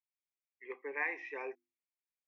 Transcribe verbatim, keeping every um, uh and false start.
Gli operai si alzano